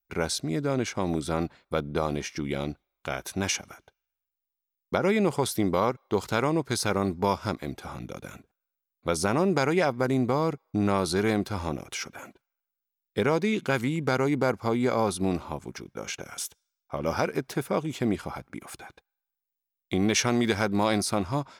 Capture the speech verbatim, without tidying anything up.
رسمی دانش آموزان و دانشجویان قطع نشود. برای نخستین بار دختران و پسران با هم امتحان دادند و زنان برای اولین بار ناظر امتحانات شدند. اراده قوی برای برپایی آزمون‌ها وجود داشته است. حالا هر اتفاقی که می‌خواهد بیفتد. این نشان می‌دهد ما انسان‌ها